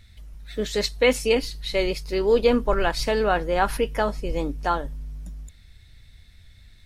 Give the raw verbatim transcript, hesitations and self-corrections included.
Sus especies se distribuyen por las selvas de África occidental.